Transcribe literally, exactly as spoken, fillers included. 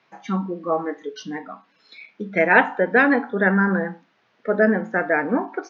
ciągu geometrycznego. I teraz te dane, które mamy podane w zadaniu,